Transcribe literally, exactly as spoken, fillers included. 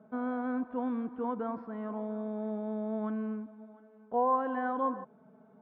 أنتم تبصرون قال رب